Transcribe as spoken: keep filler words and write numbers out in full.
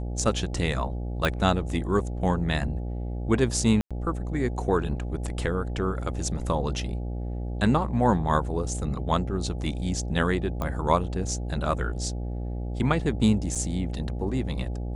Such a tale, like that of the Earthborn Men, would have seemed perfectly accordant with the character of his mythology, and not more marvelous than the wonders of the East narrated by Herodotus and others. He might have been deceived into believing it,